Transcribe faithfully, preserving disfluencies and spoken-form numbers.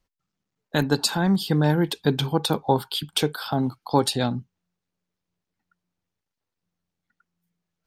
At the time he married a daughter of Kipchak Khan Kotian.